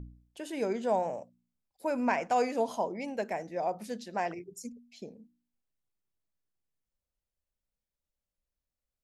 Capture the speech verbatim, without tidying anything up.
就是有一种会买到一种好运的感觉，而不是只买了一个纪念品。